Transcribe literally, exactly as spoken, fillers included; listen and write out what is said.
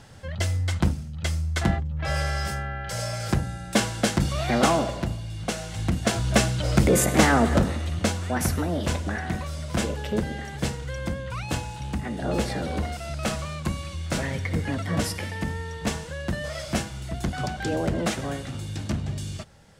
Hello. This album was made by Kid and also by Kuba Peskin. Hope you will enjoy.